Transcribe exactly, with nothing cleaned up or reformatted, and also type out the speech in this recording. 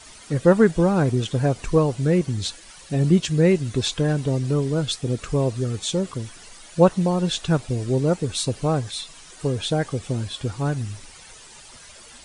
If every bride is to have twelve maidens, and each maiden to stand on no less than a twelve-yard circle, what modest temple will ever suffice for a sacrifice to Hymen?